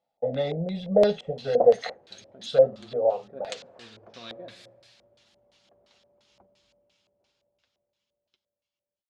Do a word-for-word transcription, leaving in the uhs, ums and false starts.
My name is Melchizedek, said the old man. Try again.